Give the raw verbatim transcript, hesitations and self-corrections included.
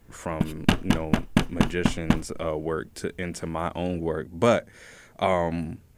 from, you know, magicians' uh, work to into my own work. But um,